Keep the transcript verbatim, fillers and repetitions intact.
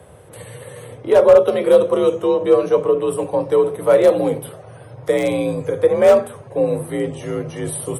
E agora eu estou migrando para o YouTube, onde eu produzo um conteúdo que varia muito. Tem entretenimento, com um vídeo de